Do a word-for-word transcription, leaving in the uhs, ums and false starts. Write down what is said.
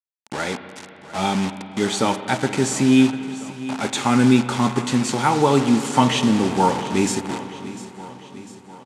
right? Um, your self-efficacy, autonomy, competence, so how well you function in the world, basically.